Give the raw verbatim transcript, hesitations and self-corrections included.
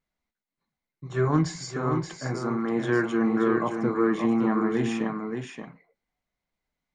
Jones served as a major general of the Virginia militia.